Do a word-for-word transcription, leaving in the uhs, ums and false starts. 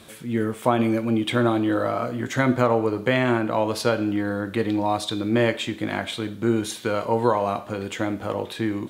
You're finding that when you turn on your uh, your trem pedal with a band, all of a sudden you're getting lost in the mix. You can actually boost the overall output of the trem pedal to